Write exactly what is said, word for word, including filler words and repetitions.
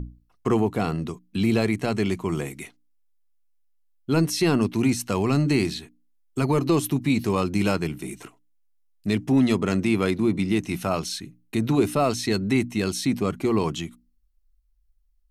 provocando l'ilarità delle colleghe. L'anziano turista olandese la guardò stupito al di là del vetro. Nel pugno brandiva i due biglietti falsi che due falsi addetti al sito archeologico